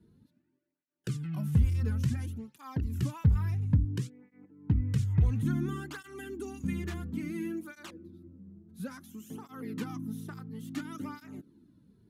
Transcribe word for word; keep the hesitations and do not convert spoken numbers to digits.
Auf jeder schlechten Party vorbei. Und immer dann, wenn du wieder gehen willst, sagst du sorry, doch es hat nicht gereicht.